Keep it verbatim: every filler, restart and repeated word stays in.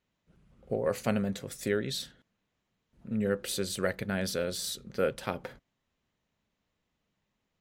or fundamental theories. NeurIPS is recognized as the top